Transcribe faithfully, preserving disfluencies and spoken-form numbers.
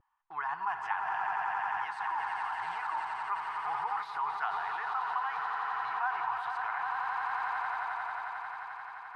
उडानमा जाँदा यसको भरिएको र फोहोर शौचालयले त मलाई बिमारी महसुस गरायो।